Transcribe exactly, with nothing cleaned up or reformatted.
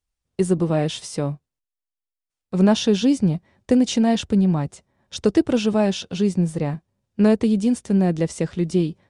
И забываешь все. В нашей жизни ты начинаешь понимать, что ты проживаешь жизнь зря, но это единственное для всех людей,